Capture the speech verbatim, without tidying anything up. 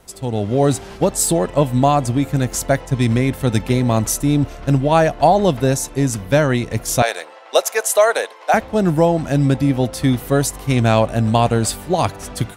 Total Wars, what sort of mods we can expect to be made for the game on Steam, and why all of this is very exciting. Let's get started. Back when Rome and Medieval two first came out and modders flocked to